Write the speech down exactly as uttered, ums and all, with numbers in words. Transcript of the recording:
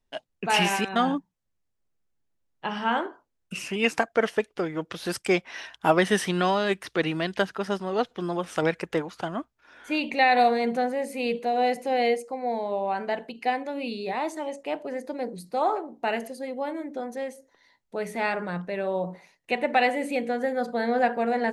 Sí, sí, no. para... Ajá. Sí, está perfecto. Yo, pues es que a veces si no experimentas cosas nuevas, pues no vas a saber qué te gusta, ¿no? Sí, claro, entonces sí, todo esto es como andar picando y, ah, ¿sabes qué? Pues esto me gustó, para esto soy bueno, entonces pues se arma, pero ¿qué te parece si entonces nos ponemos de acuerdo en las